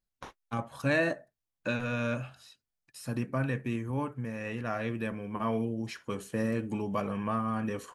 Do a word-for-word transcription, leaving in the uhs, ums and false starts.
Après, euh, ça dépend des périodes, mais il arrive des moments où je préfère globalement des